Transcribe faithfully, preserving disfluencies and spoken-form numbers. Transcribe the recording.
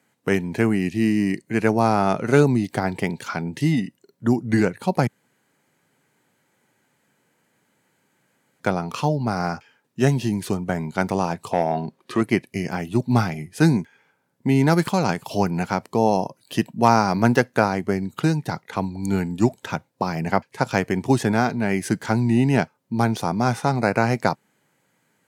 เป็นเทคโนโลยีที่เรียกได้ว่าเริ่มมีการแข่งขันที่ดุเดือดเข้าไปกำลังเข้ามาแย่งชิงส่วนแบ่งการตลาดของธุรกิจ เอ ไอ ยุคใหม่ซึ่งมีนักวิเคราะห์หลายคนนะครับก็คิดว่ามันจะกลายเป็นเครื่องจักรทำเงินยุคถัดไปนะครับถ้าใครเป็นผู้ชนะในศึกครั้งนี้เนี่ยมันสามารถสร้างรายได้ให้กับ